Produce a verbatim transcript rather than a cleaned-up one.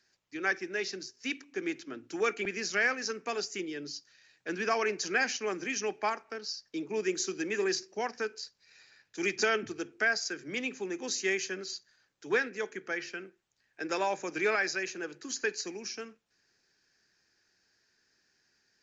the United Nations' deep commitment to working with Israelis and Palestinians and with our international and regional partners, including through the Middle East Quartet, to return to the path of meaningful negotiations to end the occupation and allow for the realization of a two-state solution